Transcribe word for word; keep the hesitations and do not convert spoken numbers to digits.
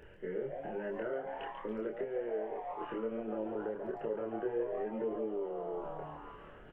என்னென்றால் எங்களுக்கு சிலோன் நோம்புலேருந்து தொடர்ந்து எந்த ஒரு